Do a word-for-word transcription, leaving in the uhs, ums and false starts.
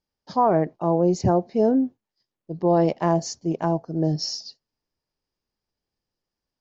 "Part always help him?" the boy asked the alchemist.